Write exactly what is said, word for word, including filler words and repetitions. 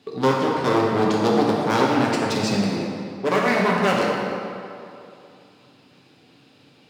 Local code will deliver the quality and expertise you need. Whatever your project.